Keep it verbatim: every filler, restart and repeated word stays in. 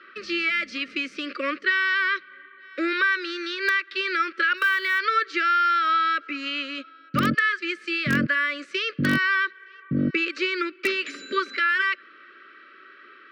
É difícil encontrar uma menina que não trabalha no job, todas viciadas em sentar, pedindo pix pros caras.